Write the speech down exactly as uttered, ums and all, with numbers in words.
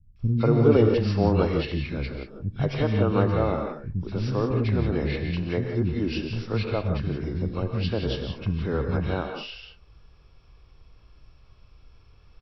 but unwilling to form a hasty judgment, I kept on my guard, with a firm determination to make good use of the first opportunity that might present itself to clear up my house.